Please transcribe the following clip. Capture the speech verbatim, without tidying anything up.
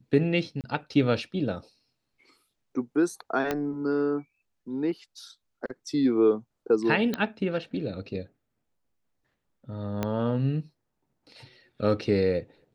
bin ich ein aktiver Spieler? Du bist eine nicht aktive Person. Kein aktiver Spieler, okay. Ähm, okay.